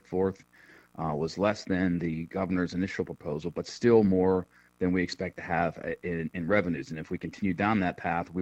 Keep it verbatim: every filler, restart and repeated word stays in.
forth uh, was less than the governor's initial proposal, but still more than we expect to have in, in revenues. And if we continue down that path, we